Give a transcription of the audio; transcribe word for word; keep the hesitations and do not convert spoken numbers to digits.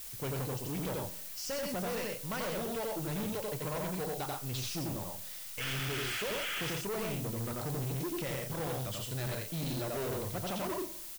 quello che ho costruito, senza avere mai avuto un aiuto economico da nessuno. E questo costruendo una community che è pronta a sostenere il lavoro che facciamo noi